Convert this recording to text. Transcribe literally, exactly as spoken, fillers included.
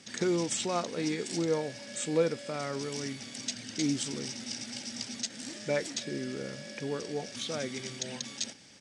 cools slightly, it will solidify really easily back to, uh, to where it won't sag anymore.